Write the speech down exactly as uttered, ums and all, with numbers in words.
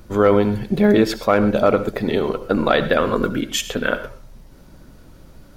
Rowing, Darius climbed out of the canoe and lied down on the beach to nap.